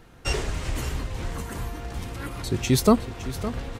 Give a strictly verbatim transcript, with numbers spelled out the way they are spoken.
Все чисто? Все чисто?